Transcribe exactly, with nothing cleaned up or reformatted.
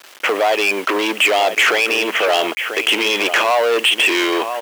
providing Glebe job training from the community college to